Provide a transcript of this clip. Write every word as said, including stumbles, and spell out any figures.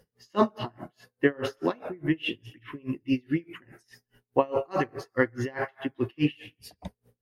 Sometimes there are slight revisions between these reprints, while others are exact duplications.